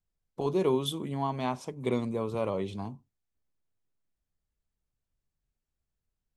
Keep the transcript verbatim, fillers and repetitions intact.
poderoso e uma ameaça grande aos heróis, né?